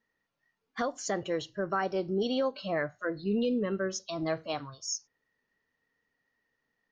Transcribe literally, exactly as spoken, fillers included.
Health centers provided medical care for Union members and their families.